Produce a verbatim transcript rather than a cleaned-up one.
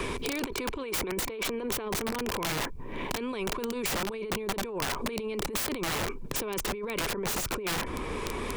Here the two policemen stationed themselves in one corner, and Link with Lucia waited near the door leading into the sitting room, so as to be ready for Missus Clear.